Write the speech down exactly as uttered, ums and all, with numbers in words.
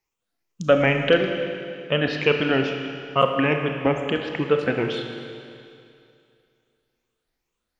The mantle and scapulars are black with buff tips to the feathers.